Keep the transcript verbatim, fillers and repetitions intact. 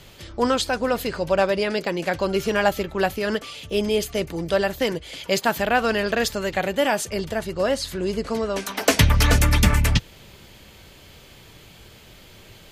Un obstáculo fijo por avería mecánica condiciona la circulación en este punto. El Arcén está cerrado. En el resto de carreteras el tráfico es fluido y cómodo.